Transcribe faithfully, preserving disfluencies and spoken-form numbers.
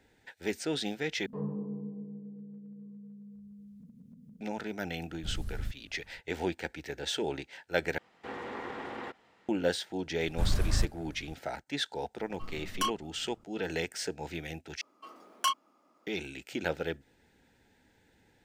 vezzosi invece non rimanendo in superficie, e voi capite da soli, la gra- nulla sfugge ai nostri segugi, infatti scoprono che è filo russo pure l'ex movimento Celli, chi l'avrebbe